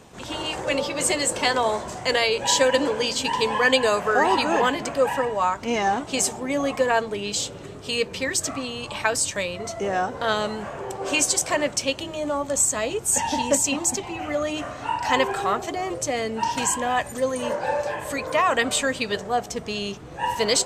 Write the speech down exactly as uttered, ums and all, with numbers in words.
He, when he was in his kennel and I showed him the leash, he came running over. Oh, he good. wanted to go for a walk. Yeah. He's really good on leash. He appears to be house trained. Yeah. Um, he's just kind of taking in all the sights. He seems to be really kind of confident, and he's not really freaked out. I'm sure he would love to be finished.